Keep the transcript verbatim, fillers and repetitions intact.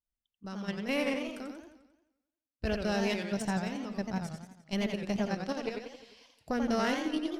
Vamos al médico, pero todavía no lo sabemos qué pasa. En el interrogatorio, cuando hay niños